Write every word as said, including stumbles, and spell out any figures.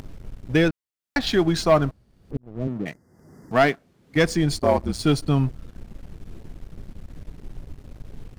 There's last year we saw them in the run game, right? Getsy installed the system.